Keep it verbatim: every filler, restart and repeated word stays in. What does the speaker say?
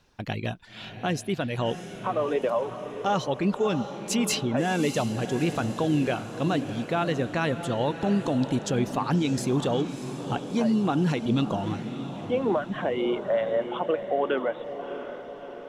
計嘅。啊 Stephen 你好 ，Hello 你哋好。啊何警官，之前咧你就唔係做呢份工噶，咁啊而家咧就加入咗公共秩序反應小組。啊英文係點樣講啊？英文係誒、uh, Public Order Response。